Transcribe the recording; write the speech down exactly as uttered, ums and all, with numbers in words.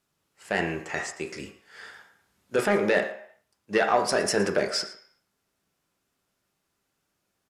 fantastically. The fact that their outside centre-backs